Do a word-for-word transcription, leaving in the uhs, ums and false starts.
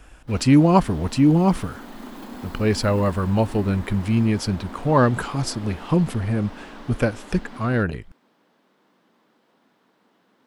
What do you offer? What do you offer? The place, however, muffled in convenience and decorum, constantly hummed for him with that thick irony.